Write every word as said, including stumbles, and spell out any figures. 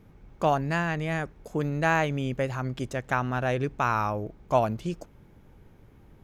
ก่อนหน้าเนี่ยคุณได้มีไปทำกิจกรรมอะไรหรือเปล่าก่อนที่